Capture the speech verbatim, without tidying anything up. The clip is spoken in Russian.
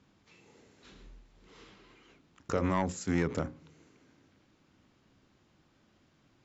канал света